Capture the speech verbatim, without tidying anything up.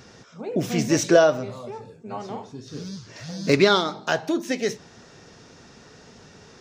oui, ou fils d'esclave? Non, non. Eh bien, à toutes ces questions.